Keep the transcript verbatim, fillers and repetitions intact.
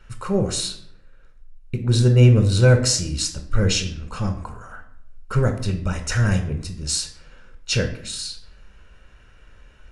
Of course, it was the name of Xerxes, the Persian conqueror, corrupted by time into this Cherkis.